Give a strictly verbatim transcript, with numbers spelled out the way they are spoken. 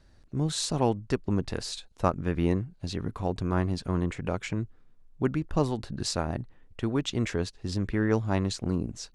The most subtle diplomatist, thought Vivian, as he recalled to mind his own introduction, would be puzzled to decide to which interest His Imperial Highness leans.